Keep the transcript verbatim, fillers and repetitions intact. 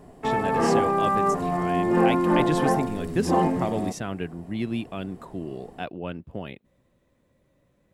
that is so of its time. I, I just was thinking, like, this song probably sounded really uncool at one point.